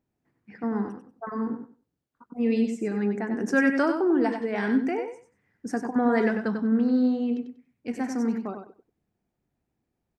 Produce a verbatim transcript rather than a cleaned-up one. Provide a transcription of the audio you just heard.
Es como son mi vicio, me encantan. Sobre todo como las de antes, o sea, como de los dos mil, esas son mis favoritas.